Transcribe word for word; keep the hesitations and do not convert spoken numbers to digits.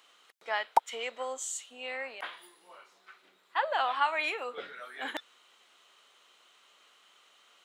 Got tables here. Yeah. Hello, how are you?